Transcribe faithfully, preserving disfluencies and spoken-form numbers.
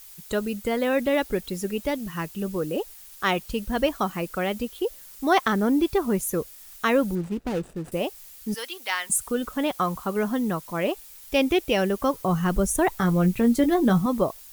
বিশ্ববিদ্যালয়ৰ দ্বাৰা প্ৰতিযোগিতাত ভাগ ল'বলৈ আৰ্থিকভাৱে সহায় কৰা দেখি মই আনন্দিত হৈছোঁ আৰু বুজি পাইছোঁ যে যদি ডাঞ্চ স্কুলখনে অংশগ্ৰহণ নকৰে তেন্তে তেওঁলোকক অহা বছৰ আমন্ত্ৰণ জনোৱা নহ'ব।